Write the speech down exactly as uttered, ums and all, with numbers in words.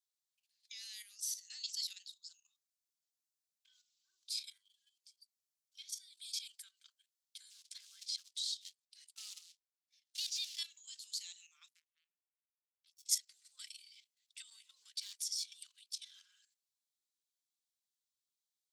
原来如此，那你最喜欢煮什么？目前应该是面线羹吧，就是那种台湾小吃。嗯，面线羹不会煮起来很麻烦。其实不会耶，就因为我家之前有一家